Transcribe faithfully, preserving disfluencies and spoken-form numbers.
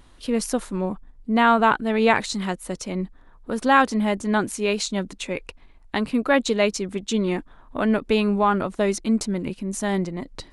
Kira's sophomore, now that the reaction had set in, was loud in her denunciation of the trick and congratulated Virginia on not being one of those intimately concerned in it.